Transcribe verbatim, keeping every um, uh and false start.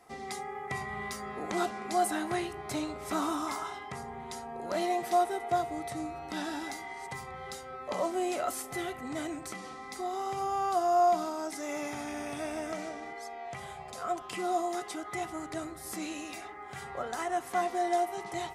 What was I waiting for? Waiting for the bubble to burst over your stagnant pauses. Can't cure what your devil don't see, or light a fire below the death